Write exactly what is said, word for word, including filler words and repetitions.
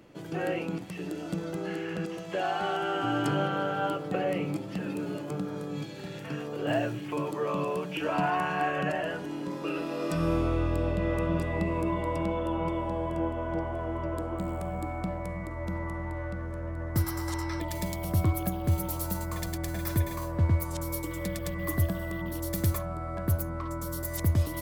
Bang to stop, bang to left for road, dried and blue.